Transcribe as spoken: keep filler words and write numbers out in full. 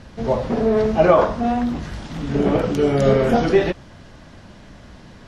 Bon. Alors, le, le, je vais...